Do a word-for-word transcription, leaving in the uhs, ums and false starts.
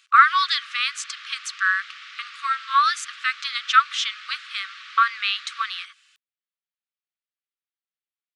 Arnold advanced to Pittsburgh, and Cornwallis effected a junction with him on May twentieth.